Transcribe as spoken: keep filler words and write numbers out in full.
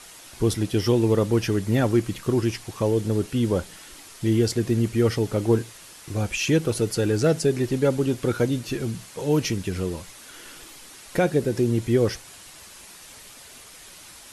После тяжелого рабочего дня выпить кружечку холодного пива. И если ты не пьешь алкоголь вообще, то социализация для тебя будет проходить очень тяжело. Как это ты не пьешь